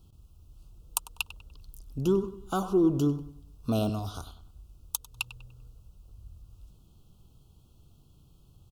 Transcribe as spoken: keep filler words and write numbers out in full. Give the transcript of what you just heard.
Du ahorow du mɛn no ha.